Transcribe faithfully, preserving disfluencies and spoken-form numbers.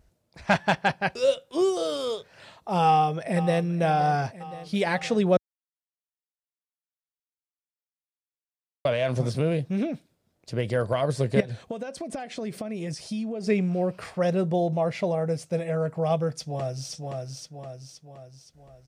um, and then uh, and then he actually was. What, they had him for this movie? Mm-hmm. To make Eric Roberts look good. Yeah. Well, that's what's actually funny is he was a more credible martial artist than Eric Roberts was, was, was, was, was.